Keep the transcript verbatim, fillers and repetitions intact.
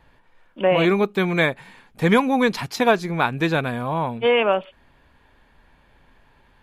네. 뭐 이런 것 때문에 대면 공연 자체가 지금 안 되잖아요. 네, 맞습니다.